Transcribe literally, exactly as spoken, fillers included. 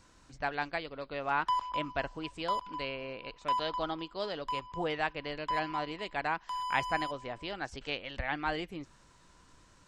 blanca, yo creo que va en perjuicio, de sobre todo económico, de lo que pueda querer el Real Madrid de cara a esta negociación. Así que el Real Madrid